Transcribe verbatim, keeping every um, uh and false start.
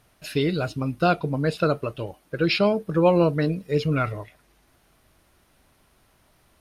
Fi l'esmentà com a mestre de Plató, però això probablement és un error.